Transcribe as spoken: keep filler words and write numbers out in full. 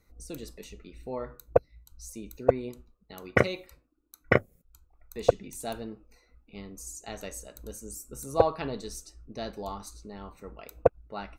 So just bishop e four, c three, now we take, bishop e seven, and as I said, this is this is all kind of just dead lost now for white. Black